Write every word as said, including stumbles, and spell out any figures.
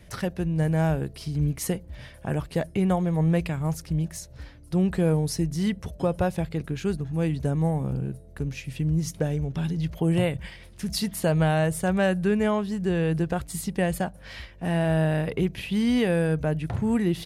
très peu de nanas euh, qui mixaient, alors qu'il y a énormément de mecs à Reims qui mixent. Donc euh, on s'est dit pourquoi pas faire quelque chose. Donc moi évidemment, euh, comme je suis féministe, bah, ils m'ont parlé du projet. Tout de suite ça m'a ça m'a donné envie de, de participer à ça. Euh, et puis euh, bah du coup les filles